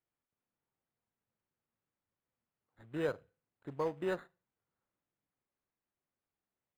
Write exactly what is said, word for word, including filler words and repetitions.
Сбер, ты балбес?